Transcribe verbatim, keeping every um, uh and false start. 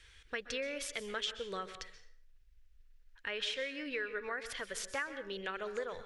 My dearest and much beloved, I assure you your remarks have astounded me not a little.